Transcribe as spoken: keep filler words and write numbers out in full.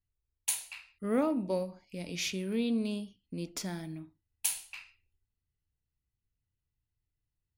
Robo ya ishirini ni tano.